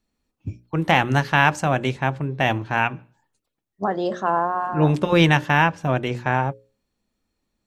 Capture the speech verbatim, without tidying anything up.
คุณแต้มนะครับสวัสดีครับคุณแต้มครับสวัสดีค่ลุงะตุ้ยนะครับสวัสดีครับ